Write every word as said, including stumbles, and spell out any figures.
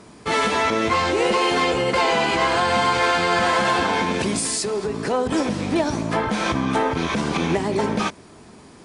빗속을 걸으며 나는